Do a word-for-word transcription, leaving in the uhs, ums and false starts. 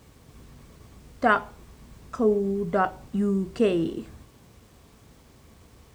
dot co dot U K